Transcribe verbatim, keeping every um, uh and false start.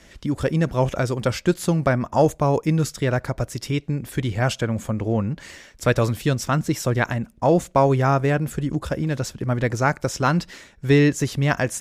Die Ukraine braucht also Unterstützung beim Aufbau industrieller Kapazitäten für die Herstellung von Drohnen. zwanzig vierundzwanzig soll ja ein Aufbaujahr werden für die Ukraine. Das wird immer wieder gesagt. Das Land will sich mehr als